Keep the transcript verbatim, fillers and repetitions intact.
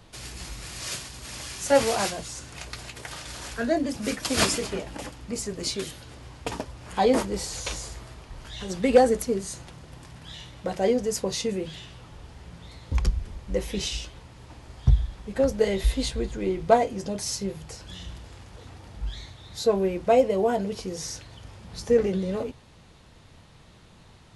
several others. And then this big thing you see here, this is the shoe. I use this as big as it is, but I use this for sheathing the fish, because the fish which we buy is not sieved. So we buy the one which is still in, you know,